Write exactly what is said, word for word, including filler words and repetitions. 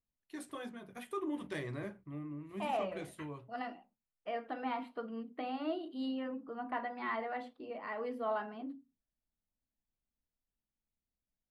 Questões mentais. Acho que todo mundo tem, né? Não, não, não existe uma É, pessoa. quando- eu também acho que todo mundo tem, e eu, no caso da minha área, eu acho que ah, o isolamento